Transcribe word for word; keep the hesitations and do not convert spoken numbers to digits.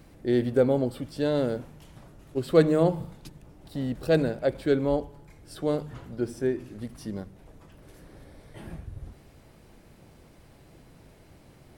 Et évidemment, mon soutien aux soignants qui prennent actuellement soin de ces victimes.